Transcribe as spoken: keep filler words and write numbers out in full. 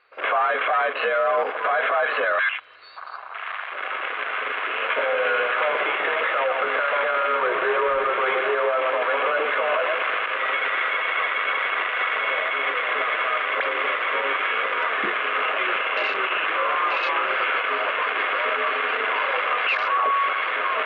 five five zero, five five zero. twenty-six Alpha Tango with zero three zero from England, calling.